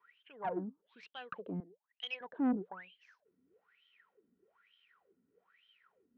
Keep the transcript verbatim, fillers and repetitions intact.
He spoke again, and in a calm voice.